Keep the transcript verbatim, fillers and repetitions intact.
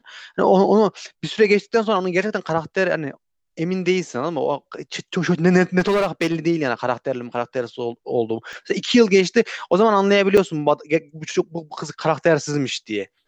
Yani onu, onu bir süre geçtikten sonra onun gerçekten karakter hani emin değilsin ama o çok, çok net, net olarak belli değil yani karakterli mi karaktersiz ol, olduğum. Mesela iki yıl geçti o zaman anlayabiliyorsun bu, bu, bu, bu kız karaktersizmiş diye.